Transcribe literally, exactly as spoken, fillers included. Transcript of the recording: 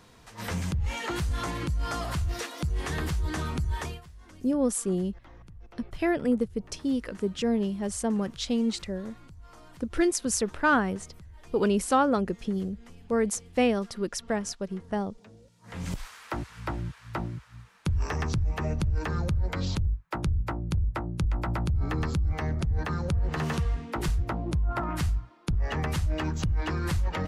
You will see. Apparently the fatigue of the journey has somewhat changed her. The prince was surprised, but when he saw Longopine, words failed to express what he felt.